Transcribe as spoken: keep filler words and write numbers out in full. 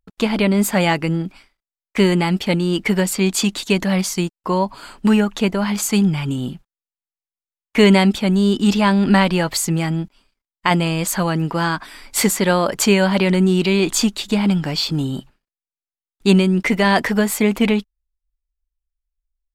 죽게 하려는 서약은 그 남편이 그것을 지키게도 할 수 있고 무효케도 할 수 있나니 그 남편이 일향 말이 없으면 아내의 서원과 스스로 제어하려는 일을 지키게 하는 것이니 이는 그가 그것을 들을